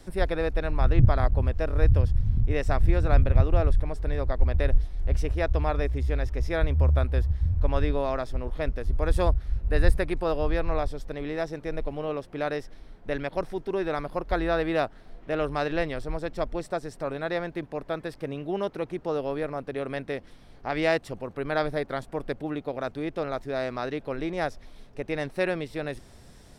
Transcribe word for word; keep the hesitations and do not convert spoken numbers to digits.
que debe tener Madrid para acometer retos y desafíos de la envergadura de los que hemos tenido que acometer exigía tomar decisiones que sí eran importantes, como digo, ahora son urgentes. Y por eso, desde este equipo de gobierno, la sostenibilidad se entiende como uno de los pilares del mejor futuro y de la mejor calidad de vida de los madrileños. Hemos hecho apuestas extraordinariamente importantes que ningún otro equipo de gobierno anteriormente había hecho. Por primera vez hay transporte público gratuito en la ciudad de Madrid con líneas que tienen cero emisiones.